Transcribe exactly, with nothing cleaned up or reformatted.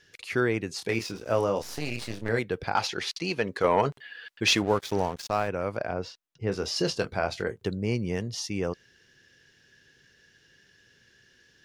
Curated Spaces L L C. She's married to Pastor Stephen Cohen, who she works alongside of as his assistant pastor at Dominion C L C.